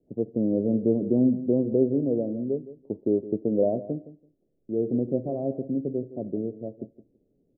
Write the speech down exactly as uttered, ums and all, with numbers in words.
Tipo assim, a gente deu, deu, um, deu uns beijinhos nele ainda, porque eu fiquei sem graça. E aí eu comecei a falar, ah, eu tô com muita dor de cabeça, acho que